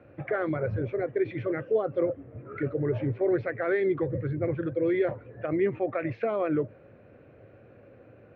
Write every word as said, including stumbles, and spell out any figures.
Cámaras en zona tres y zona cuatro, que como los informes académicos que presentamos el otro día, también focalizaban lo